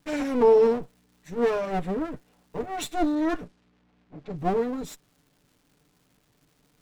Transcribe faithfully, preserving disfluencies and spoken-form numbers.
Hello, driver. Understood. With the boy was